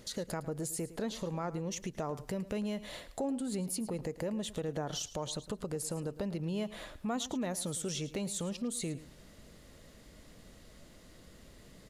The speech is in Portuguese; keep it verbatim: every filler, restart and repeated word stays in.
que acaba de ser transformado em um hospital de campanha com duzentas e cinquenta camas para dar resposta à propagação da pandemia, mas começam a surgir tensões no seio